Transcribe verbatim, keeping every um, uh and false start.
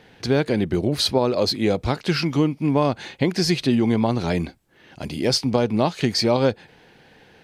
Werk eine Berufswahl aus eher praktischen Gründen war, hängte sich der junge Mann rein. An die ersten beiden Nachkriegsjahre